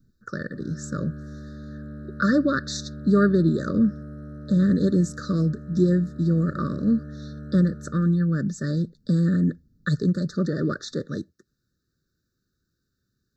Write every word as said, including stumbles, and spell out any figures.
clarity. So I watched your video, and it is called Give Your All, and it's on your website. And I think I told you I watched it like